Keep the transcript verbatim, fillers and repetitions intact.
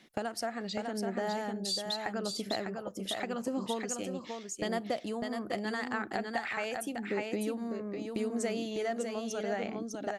فلأ بصراحة أنا شايفة إن ده مش مش حاجة لطيفة أوي، مش حاجة لطيفة خالص يعني، إن أنا أبدأ يوم إن أنا أبدأ حياتي بيوم بيوم زي ده بالمنظر ده يعني، لأ